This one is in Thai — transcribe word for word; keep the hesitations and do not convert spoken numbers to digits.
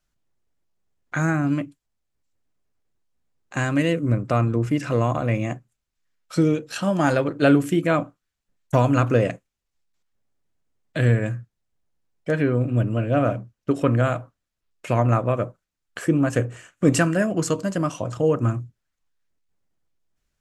อ่าไม่อ่าไม่ได้เหมือนตอนลูฟี่ทะเลาะอะไรเงี้ยคือเข้ามาแล้วแล้วลูฟี่ก็พร้อมรับเลยอ่ะเออก็คือเหมือนเหมือนก็แบบทุกคนก็พร้อมรับว่าแบบขึ้นมาเสร็จเหมือนจำได้ว่าอุซบน่าจะมาขอโทษมั้ง